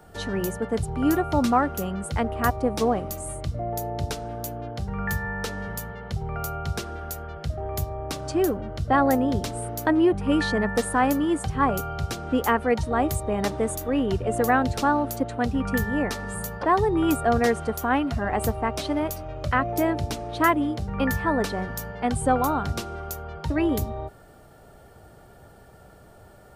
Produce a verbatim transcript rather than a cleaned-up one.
Trees with its beautiful markings and captive voice. two. Balinese, a mutation of the Siamese type. The average lifespan of this breed is around twelve to twenty-two years. Balinese owners define her as affectionate, active, chatty, intelligent, and so on. three.